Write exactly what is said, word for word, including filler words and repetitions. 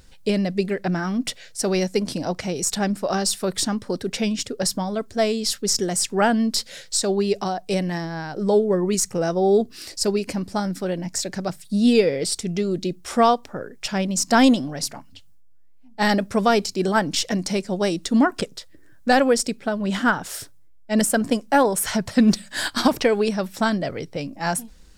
in a bigger amount. So we are thinking, okay, it's time for us, for example, to change to a smaller place with less rent. So we are in a lower risk level. So we can plan for the next couple of years to do the proper Chinese dining restaurant and provide the lunch and takeaway to market. That was the plan we have. And something else happened after we have planned everything. As